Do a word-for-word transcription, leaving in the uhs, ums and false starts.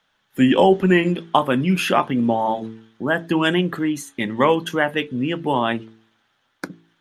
The opening of a new shopping mall led to an increase in road traffic nearby.